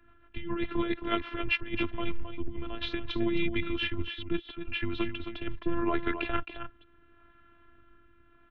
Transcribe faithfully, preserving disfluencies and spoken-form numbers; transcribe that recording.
Do you recollect that French maid of my, my woman I sent away because she was split and she was out of the temper like a cat?